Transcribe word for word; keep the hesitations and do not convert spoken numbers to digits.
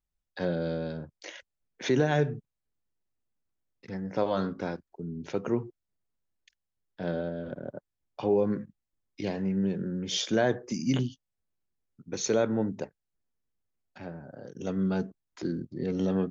آه في لاعب، يعني طبعا انت هتكون فاكره. آه هو م- يعني م- مش لاعب تقيل، بس لاعب ممتع. آه لما ت... يعني لما